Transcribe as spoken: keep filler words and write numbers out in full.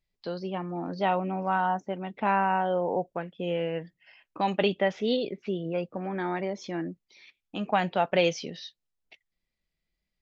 Entonces, digamos, ya uno va a hacer mercado o cualquier comprita así, sí hay como una variación en cuanto a precios.